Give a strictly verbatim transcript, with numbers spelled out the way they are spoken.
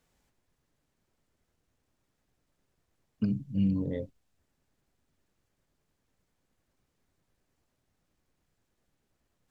Mm-mm, ya.